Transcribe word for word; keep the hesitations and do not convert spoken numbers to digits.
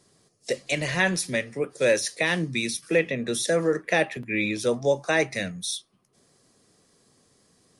The enhancement request can be split into several categories of work items.